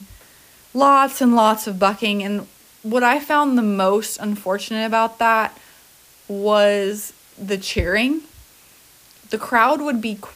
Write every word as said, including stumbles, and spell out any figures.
lots and lots of bucking. And what I found the most unfortunate about that was the cheering. The crowd would be